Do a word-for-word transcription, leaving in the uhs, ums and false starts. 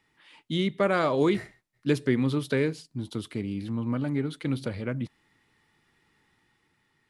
Y para hoy les pedimos a ustedes, nuestros queridísimos malangueros, que nos trajeran